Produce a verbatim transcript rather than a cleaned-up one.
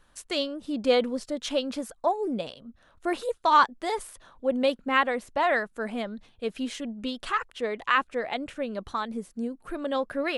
thing he did was to change his own name, for he thought this would make matters better for him if he should be captured after entering upon his new criminal career.